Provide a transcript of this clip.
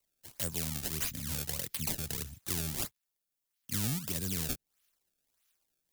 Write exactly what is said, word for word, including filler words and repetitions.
everyone is listening, whoever I consider, is, you know, get it in.